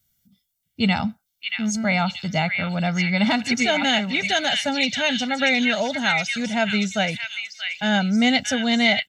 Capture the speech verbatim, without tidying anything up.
you know, you know spray off you know, the deck or whatever you're going to have to You've do. Done that. You've done that so many times. I remember in your old house, you would have these like um, minute to win it